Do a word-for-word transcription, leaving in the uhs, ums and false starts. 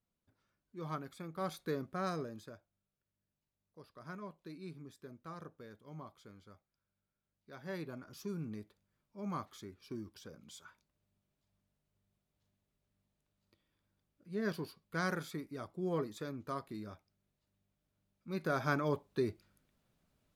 Johanneksen kasteen päällensä, koska hän otti ihmisten tarpeet omaksensa ja heidän synnit omaksi syyksensä. Jeesus kärsi ja kuoli sen takia, mitä hän otti